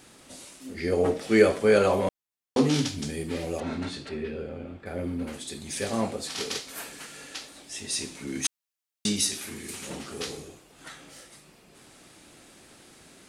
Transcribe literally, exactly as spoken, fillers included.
J'ai repris après à l'harmonie, mais bon, l'harmonie c'était euh, quand même c'était différent parce que c'est plus, c'est plus, donc euh,